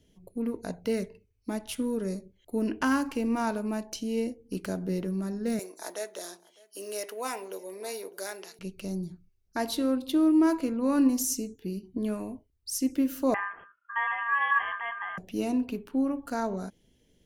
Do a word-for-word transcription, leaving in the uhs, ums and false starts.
kulu adek macure kun a ki malo ma tye i kabedo maleng adada i nget wang lobo me Uganda ki Kenya. Acur cur ma kilwongo ni Sipi nyo Sipi Four pien kipuro kawa